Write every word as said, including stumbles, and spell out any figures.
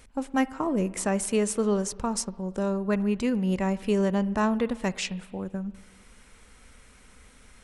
Of my colleagues, I see as little as possible, though when we do meet, I feel an unbounded affection for them.